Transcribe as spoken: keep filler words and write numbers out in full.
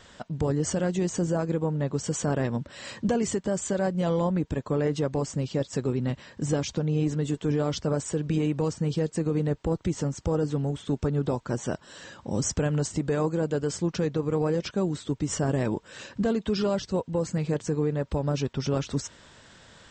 bolje sarađuje sa Zagrebom nego sa Sarajevom. Da li se ta saradnja lomi preko leđa Bosne i Hercegovine? Zašto nije između tužilaštava Srbije i Bosne i Hercegovine potpisan sporazum o ustupanju dokaza? O spremnosti Beograda da slučaj Dobrovoljačka ustupi Sarajevu. Da li tužilaštvo Bosne i Hercegovine pomaže tužilaštvu